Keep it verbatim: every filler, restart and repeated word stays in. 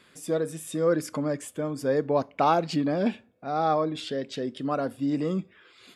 Senhoras e senhores, como é que estamos aí? Boa tarde, né? Ah, olha o chat aí, que maravilha, hein?